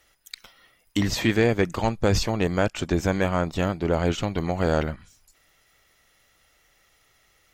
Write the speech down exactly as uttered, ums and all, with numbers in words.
Il suivait avec grande passion les matchs des Amérindiens de la région de Montréal.